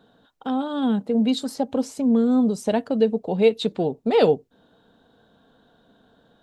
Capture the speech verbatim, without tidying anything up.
Ah, tem um bicho se aproximando. Será que eu devo correr? Tipo, meu,